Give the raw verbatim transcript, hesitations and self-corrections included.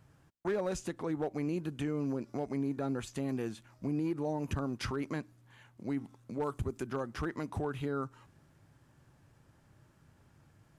realistically, what we need to do and what we need to understand is we need long-term treatment. We've worked with the drug treatment court here.